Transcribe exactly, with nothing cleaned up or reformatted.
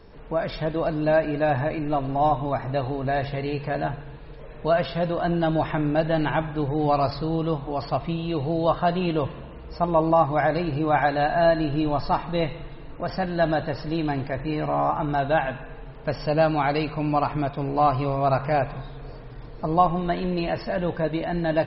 وأشهد أن لا إله إلا الله وحده لا شريك له وأشهد أن محمدا عبده ورسوله وصفيه وخليله صلى الله عليه وعلى آله وصحبه وسلم تسليما كثيرا أما بعد فالسلام عليكم ورحمة الله وبركاته اللهم إني أسألك بأن لك